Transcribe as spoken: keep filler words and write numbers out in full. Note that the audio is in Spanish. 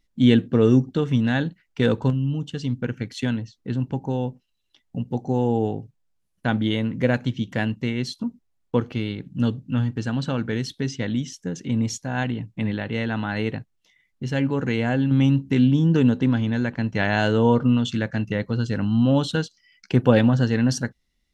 y el producto final quedó con muchas imperfecciones. Es un poco, un poco también gratificante esto, porque no- nos empezamos a volver especialistas en esta área, en el área de la madera. Es algo realmente lindo y no te imaginas la cantidad de adornos y la cantidad de cosas hermosas que podemos hacer en nuestra